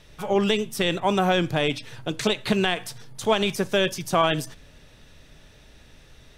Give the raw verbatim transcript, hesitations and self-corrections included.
or LinkedIn on the homepage and click connect twenty to thirty times.